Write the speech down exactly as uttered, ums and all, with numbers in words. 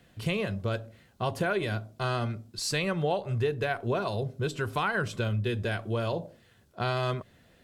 can. But I'll tell you, um, Sam Walton did that well. Mister Firestone did that well. Um,